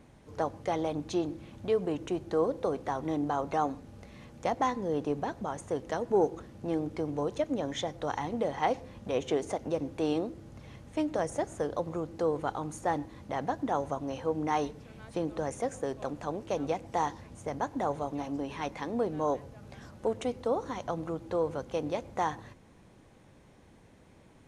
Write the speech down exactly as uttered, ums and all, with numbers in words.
tộc Kalenjin đều bị truy tố tội tạo nên bạo động. Cả ba người đều bác bỏ sự cáo buộc nhưng tuyên bố chấp nhận ra tòa án The Hague để rửa sạch danh tiếng. Phiên tòa xét xử ông Ruto và ông San đã bắt đầu vào ngày hôm nay. Phiên tòa xét xử Tổng thống Kenyatta sẽ bắt đầu vào ngày mười hai tháng mười một. Vụ truy tố hai ông Ruto và Kenyatta